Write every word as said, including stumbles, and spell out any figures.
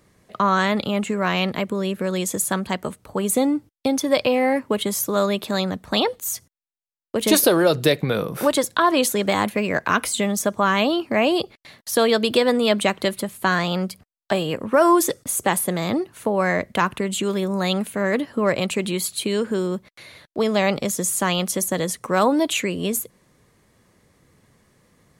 on, Andrew Ryan, I believe, releases some type of poison into the air, which is slowly killing the plants. Which Just is, a real dick move. Which is obviously bad for your oxygen supply, right? So you'll be given the objective to find a rose specimen for Doctor Julie Langford, who we're introduced to, who we learn is a scientist that has grown the trees.